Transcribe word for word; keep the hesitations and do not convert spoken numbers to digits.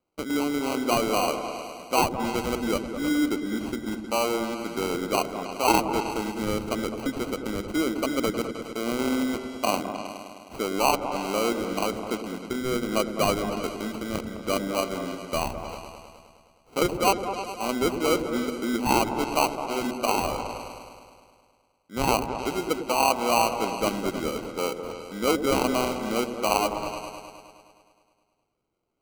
Now, this is the star that has done the dirt. No drama, no stars.